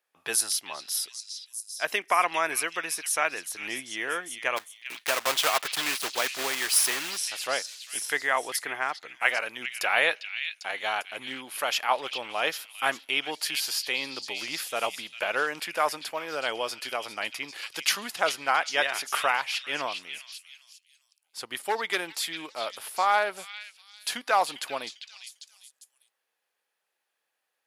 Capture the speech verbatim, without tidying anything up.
business months. I think bottom line is everybody's excited. It's a new year. You got a you got a bunch of opportunities to wipe away your sins. That's right. And figure out what's going to happen. I got a new diet. I got a new fresh outlook on life. I'm able to sustain the belief that I'll be better in two thousand twenty than I was in two thousand nineteen. The truth has not yet yeah. to crash in on me. So before we get into uh, the five two thousand twenty